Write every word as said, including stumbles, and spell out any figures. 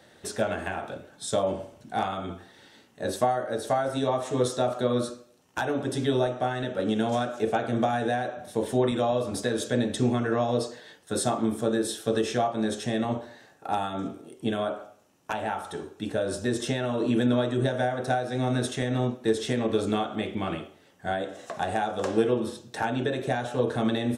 it's gonna happen. So um, as far as far as the offshore stuff goes, I don't particularly like buying it, but you know what? If I can buy that for forty dollars instead of spending two hundred dollars for something for this for this shop and this channel, um, you know what? I have to, because this channel, even though I do have advertising on this channel, this channel does not make money. All right, I have a little tiny bit of cash flow coming in